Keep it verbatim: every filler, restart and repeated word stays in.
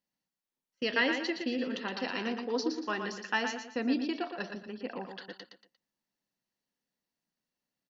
Sie reiste viel und hatte einen großen Freundeskreis, vermied jedoch öffentliche Auftritte.